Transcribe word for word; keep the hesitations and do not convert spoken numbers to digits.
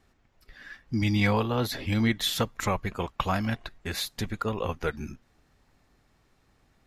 Minneola's humid subtropical climate is typical of the